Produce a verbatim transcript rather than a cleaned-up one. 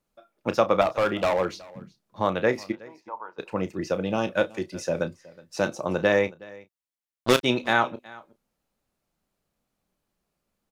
It's up about thirty dollars on the day. Excuse me. Silver is at twenty-three seventy-nine, up fifty-seven cents on the day. Looking out